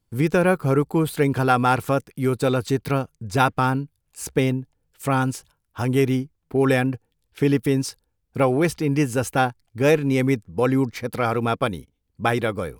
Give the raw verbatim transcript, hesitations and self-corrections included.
वितरकहरूको शृङ्खलामार्फत यो चलचित्र Japan, Spain, France, Hungary, Poland, Philippines र वेस्ट इन्डिज जस्ता गैर नियमित बलिउड क्षेत्रहरूमा पनि बाहिर गयो।